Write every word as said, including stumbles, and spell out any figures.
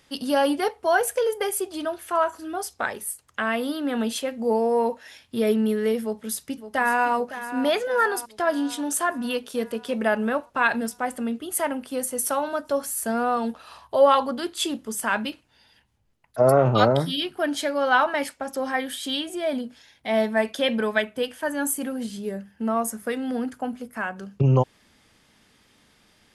E, e aí, depois que eles decidiram falar com os meus pais. Aí minha mãe chegou, e aí me levou pro hospital. Mesmo lá no hospital, a gente não sabia que ia ter quebrado meu pai. Meus pais também pensaram que ia ser só uma torção ou algo do tipo, sabe? Só Aham. que quando chegou lá, o médico passou o raio-x e ele é, vai quebrou, vai ter que fazer uma cirurgia. Nossa, foi muito complicado.